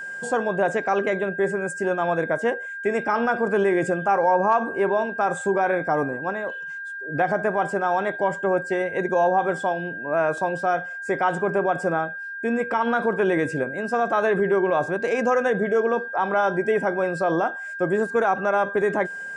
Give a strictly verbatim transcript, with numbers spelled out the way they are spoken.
সমস্যার মধ্যে আছে। কালকে একজন পেশেন্ট ছিলেন আমাদের কাছে, তিনি কান্না করতে লেগেছেন তার অভাব এবং তার সুগারের কারণে, মানে দেখাতে পারছে না, অনেক কষ্ট হচ্ছে, এদিকে অভাবের সংসার, সে কাজ করতে পারছে না, তিনি কান্না করতে লেগেছিলেন। ইনশাআল্লাহ তাদের ভিডিওগুলো আসবে। তো এই ধরনের ভিডিওগুলো আমরা দিতেই থাকবো ইনশাআল্লাহ। তো বিশেষ করে আপনারা পেতে থাক।